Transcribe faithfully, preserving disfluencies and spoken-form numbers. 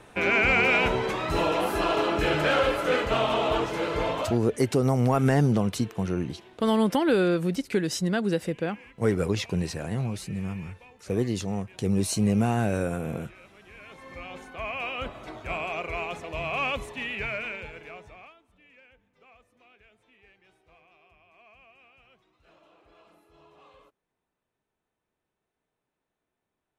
Je trouve étonnant moi-même dans le titre quand je le lis. Pendant longtemps, le, vous dites que le cinéma vous a fait peur ? Oui, bah oui, je connaissais rien moi, au cinéma. Moi. Vous savez, les gens qui aiment le cinéma... Euh...